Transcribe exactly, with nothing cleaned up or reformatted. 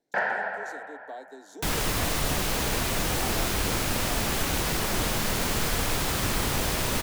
Presented by the Zoom.